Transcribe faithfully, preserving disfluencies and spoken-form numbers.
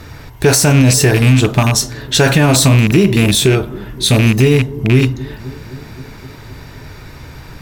Personne ne sait rien, je pense. Chacun a son idée, bien sûr. Son idée, oui.